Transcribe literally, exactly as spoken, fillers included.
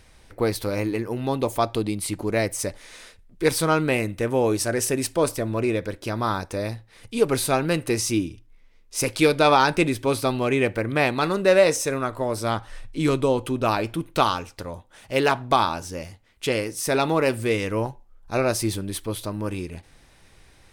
Questo è un mondo fatto di insicurezze. Personalmente voi sareste disposti a morire per chi amate? Io personalmente sì. Se chi ho davanti è disposto a morire per me, ma non deve essere una cosa io do, tu dai, tutt'altro. È la base. Cioè, se l'amore è vero, allora sì, sono disposto a morire.